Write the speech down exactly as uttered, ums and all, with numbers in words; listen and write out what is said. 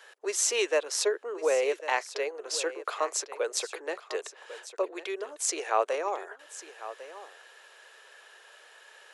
We see that a certain we way of acting and a certain consequence are connected, but we do not see how they are.